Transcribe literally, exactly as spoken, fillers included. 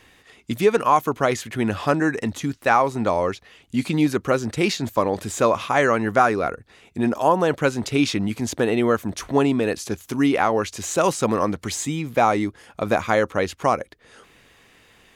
If you have an offer price between one hundred dollars and two thousand dollars, you can use a presentation funnel to sell it higher on your value ladder. In an online presentation, you can spend anywhere from twenty minutes to three hours to sell someone on the perceived value of that higher priced product.